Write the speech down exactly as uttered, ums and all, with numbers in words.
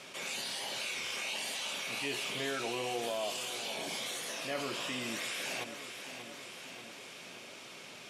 It just smeared a little uh, never sees.